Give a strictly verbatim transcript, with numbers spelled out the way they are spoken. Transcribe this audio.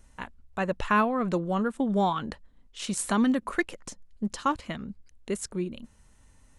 By the power of the wonderful wand, she summoned a cricket and taught him this greeting.